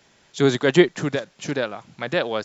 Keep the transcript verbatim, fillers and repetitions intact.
So as a graduate through that through that lah. My dad was